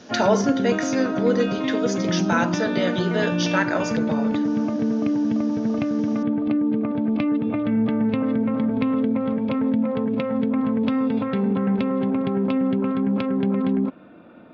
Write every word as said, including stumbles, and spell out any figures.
Tausendwechsel wurde die Touristiksparte der Rewe stark ausgebaut.